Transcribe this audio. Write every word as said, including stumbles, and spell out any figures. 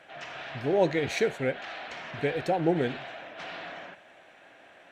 We're all getting shit for it, but at that moment,